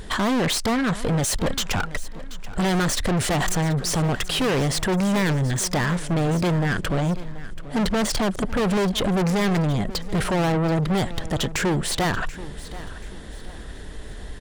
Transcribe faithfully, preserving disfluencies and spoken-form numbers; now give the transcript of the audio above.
hire staff in the split truck, but I must confess I am somewhat curious to examine a staff made in that way, and must have the privilege of examining it before I will admit that a true staff